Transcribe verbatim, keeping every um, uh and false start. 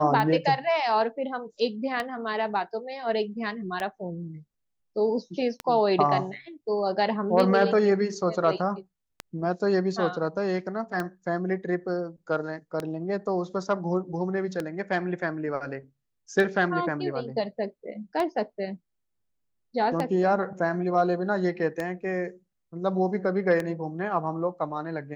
हाँ बातें ये तो। कर रहे हैं और फिर हम एक ध्यान हमारा बातों में और एक ध्यान हमारा फोन में, तो उस चीज को अवॉइड करना हाँ, है। तो अगर हम और भी मैं तो ये भी सोच रहा था मिलेंगे। मैं तो ये भी सोच हाँ रहा था एक ना फैम, फैमिली ट्रिप कर ले, कर लेंगे तो उस पर सब घू- घूमने भी चलेंगे, फैमिली फैमिली वाले, सिर्फ फैमिली हाँ, फैमिली क्यों नहीं, वाले। कर सकते हैं, कर सकते हैं, जा क्योंकि सकते हैं। यार फैमिली वाले भी ना ये कहते हैं कि मतलब वो भी कभी गए नहीं घूमने, अब हम लोग कमाने लग गए